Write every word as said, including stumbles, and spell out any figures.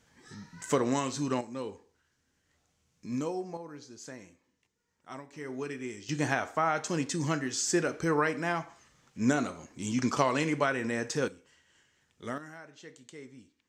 For the ones who don't know, no motor is the same. I don't care what it is. You can have five twenty-two hundreds sit up here right now. None of them. And you can call anybody and they'll tell you. Learn how to check your K V.